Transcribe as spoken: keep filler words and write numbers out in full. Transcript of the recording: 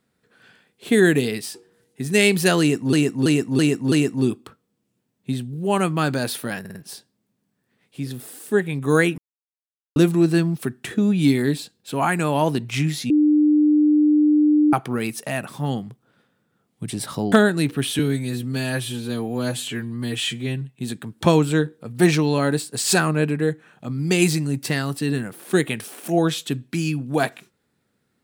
Here it is. His name's Elliot Elliot Elliot Elliot Elliot Loop. He's one of my best friends. He's freaking great. Lived with him for two years, so I know all the juicy operates at home, which is hilarious. Currently pursuing his master's at Western Michigan. He's a composer, a visual artist, a sound editor, amazingly talented, and a freaking force to be weck.